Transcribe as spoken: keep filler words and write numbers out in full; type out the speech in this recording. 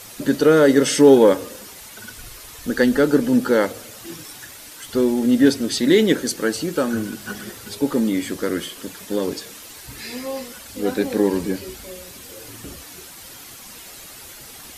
Петра Ершова на конька-горбунка, что в небесных селениях, и спроси там, сколько мне еще, короче, тут плавать в этой проруби.